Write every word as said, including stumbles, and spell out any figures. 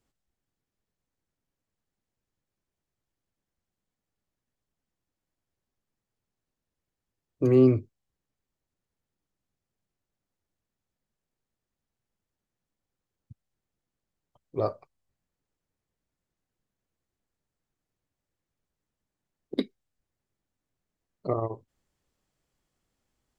مين؟ لا. اه.